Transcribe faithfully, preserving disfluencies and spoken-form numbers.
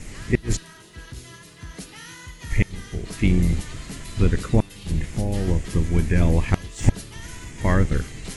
is a painful theme that acclaimed all of the Waddell household farther.